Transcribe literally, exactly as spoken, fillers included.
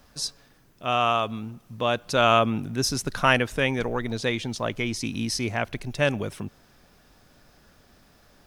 Um, but um, this is the kind of thing that organizations like A C E C have to contend with from